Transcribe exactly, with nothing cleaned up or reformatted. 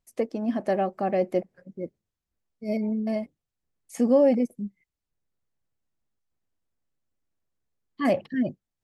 素敵に働かれてる感じで、えーすごいですね。はい、はい。